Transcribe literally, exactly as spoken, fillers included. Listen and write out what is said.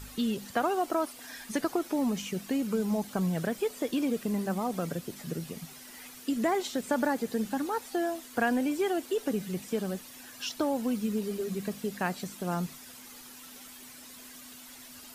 И второй вопрос. За какой помощью ты бы мог ко мне обратиться или рекомендовал бы обратиться другим? И дальше собрать эту информацию, проанализировать и порефлексировать, что выделили люди, какие качества,